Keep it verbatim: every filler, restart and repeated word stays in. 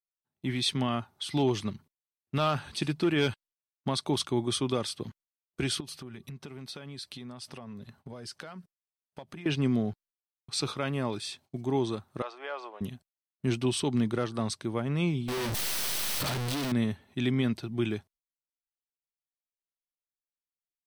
и весьма сложным. На территории Московского государства присутствовали интервенционистские иностранные войска. По-прежнему сохранялась угроза развязывания междоусобной гражданской войны. Ее отдельные элементы были